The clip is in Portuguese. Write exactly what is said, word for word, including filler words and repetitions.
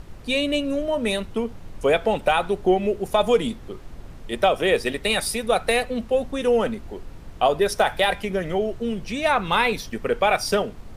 que em nenhum momento foi apontado como o favorito. E talvez ele tenha sido até um pouco irônico, ao destacar que ganhou um dia a mais de preparação